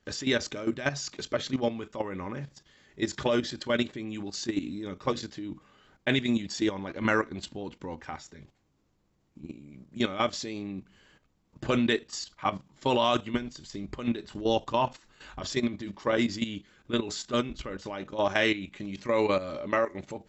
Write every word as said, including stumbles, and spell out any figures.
a C S G O desk, especially one with Thorin on it, is closer to anything you will see, you know, closer to anything you'd see on like American sports broadcasting. You know, I've seen pundits have full arguments. I've seen pundits walk off. I've seen them do crazy little stunts where it's like, oh, hey, can you throw a American foot